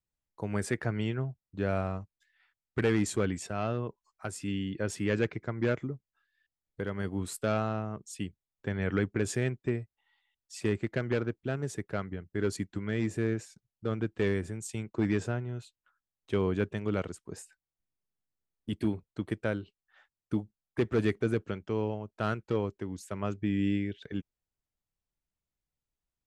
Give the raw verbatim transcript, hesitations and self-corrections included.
como ese camino ya previsualizado, así, así haya que cambiarlo, pero me gusta, sí, tenerlo ahí presente. Si hay que cambiar de planes, se cambian, pero si tú me dices dónde te ves en cinco y diez años, yo ya tengo la respuesta. ¿Y tú? ¿Tú qué tal? ¿Tú te proyectas de pronto tanto o te gusta más vivir el...